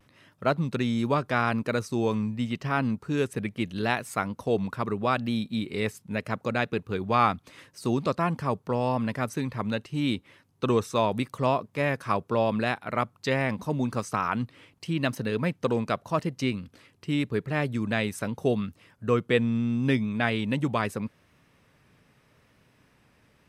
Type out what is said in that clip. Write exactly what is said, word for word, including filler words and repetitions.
รัฐมนตรีว่าการกระทรวงดิจิทัลเพื่อเศรษฐกิจและสังคมครับหรือว่า ดี อี เอส นะครับก็ได้เปิดเผยว่าศูนย์ต่อต้านข่าวปลอมนะครับซึ่งทำหน้าที่ตรวจสอบวิเคราะห์แก้ข่าวปลอมและรับแจ้งข้อมูลข่าวสารที่นำเสนอไม่ตรงกับข้อเท็จจริงที่เผยแพร่อยู่ในสังคมโดยเป็นหนึ่งในนโยบายสำคัญ